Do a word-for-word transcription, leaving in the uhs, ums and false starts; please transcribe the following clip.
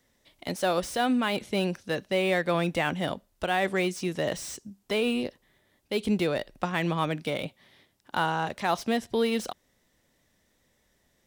And so some might think that they are going downhill, but I raise you this. They they can do it behind Mouhamed Gueye. Uh, Kyle Smith believes